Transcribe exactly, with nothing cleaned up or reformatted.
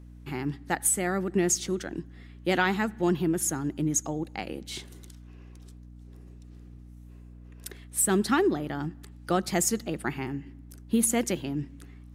that Sarah would nurse children, yet I have borne him a son in his old age." Sometime later, God tested Abraham. He said to him,